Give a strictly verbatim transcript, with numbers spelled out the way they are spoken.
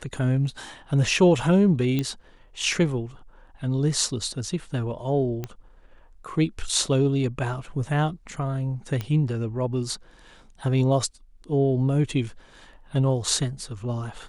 the combs, and the short home bees, shrivelled and listless as if they were old, creep slowly about without trying to hinder the robbers, having lost all motive and all sense of life.